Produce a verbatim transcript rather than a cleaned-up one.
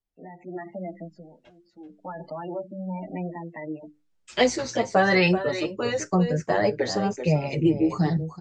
las imágenes en su, en su cuarto, algo así me, me encantaría. Eso está padre, incluso puedes contestar. Hay personas que dibujan